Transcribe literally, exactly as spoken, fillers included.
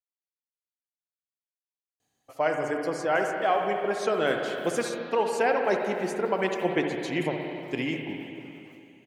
faz nas redes sociais é algo impressionante. Vocês trouxeram uma equipe extremamente competitiva, trigo,